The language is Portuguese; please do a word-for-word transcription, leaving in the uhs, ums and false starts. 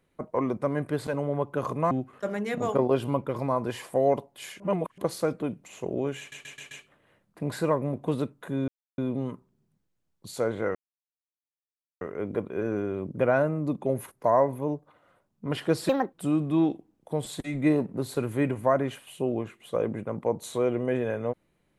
Olha, também pensei numa macarronada, Também é bom. aquelas macarronadas fortes, mesmo para sete, oito pessoas, tem que ser alguma coisa que hum, seja eh, gra- eh, grande, confortável, mas que acima de tudo consiga servir várias pessoas, percebes? Não pode ser, imagina, não.